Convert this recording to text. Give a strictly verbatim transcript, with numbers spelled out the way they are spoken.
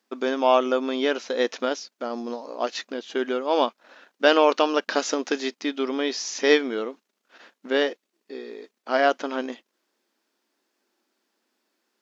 benim ağırlığımın yarısı etmez. Ben bunu açık net söylüyorum ama ben ortamda kasıntı ciddi durmayı sevmiyorum. Ve e, hayatın hani